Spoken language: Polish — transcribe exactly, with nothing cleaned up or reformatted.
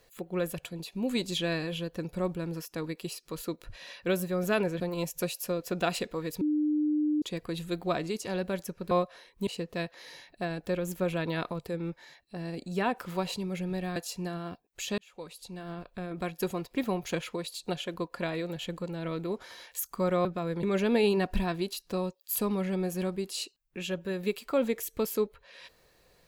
w ogóle zacząć mówić, że, że ten problem został w jakiś sposób rozwiązany, że to nie jest coś, co, co da się powiedzmy czy jakoś wygładzić, ale bardzo podoba mi się te, te rozważania o tym, jak właśnie możemy reagować na przeszłość, na bardzo wątpliwą przeszłość naszego kraju, naszego narodu. Skoro nie możemy jej naprawić, to co możemy zrobić, żeby w jakikolwiek sposób